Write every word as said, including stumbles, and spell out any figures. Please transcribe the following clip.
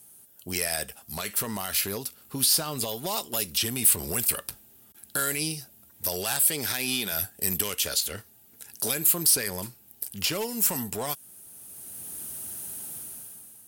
We add Mike from Marshfield, who sounds a lot like Jimmy from Winthrop, Ernie, the Laughing Hyena in Dorchester, Glenn from Salem, Joan from Brock.